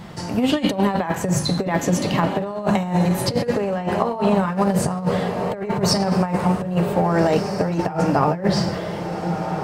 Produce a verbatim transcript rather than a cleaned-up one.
usually don't have access to good access to capital, and it's typically like, oh, you know, I want to sell thirty percent of my company for like thirty thousand dollars.